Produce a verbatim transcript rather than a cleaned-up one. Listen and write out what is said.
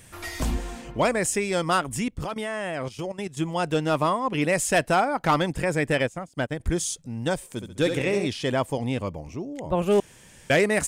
Oui, mais c'est un mardi, première journée du mois de novembre. Il est sept heures, quand même très intéressant ce matin, plus neuf degrés. Sheila Fournier, rebonjour. Bonjour. Bien, merci